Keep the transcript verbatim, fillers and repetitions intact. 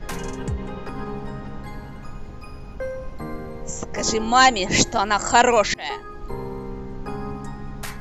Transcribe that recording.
Скажи маме, что она хорошая.